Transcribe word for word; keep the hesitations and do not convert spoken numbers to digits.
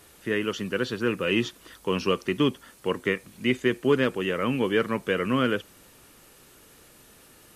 y los intereses del país con su actitud, porque, dice, puede apoyar a un gobierno, pero no el